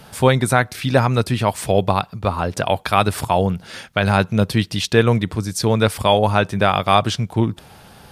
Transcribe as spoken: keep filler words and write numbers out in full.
Vorhin gesagt, viele haben natürlich auch Vorbehalte, auch gerade Frauen, weil halt natürlich die Stellung, die Position der Frau halt in der arabischen Kultur